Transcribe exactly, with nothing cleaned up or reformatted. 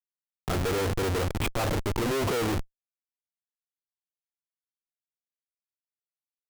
al benessere della società, perché comunque